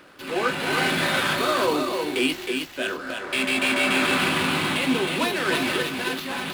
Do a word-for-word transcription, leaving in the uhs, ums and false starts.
Fourth, go, Ace Ace Federer. And the winner in this matchup